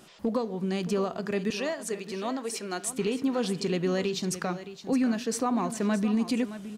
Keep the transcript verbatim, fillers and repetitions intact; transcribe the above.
Уголовное дело о грабеже заведено на восемнадцатилетнего жителя Белореченска. У юноши сломался мобильный телефон.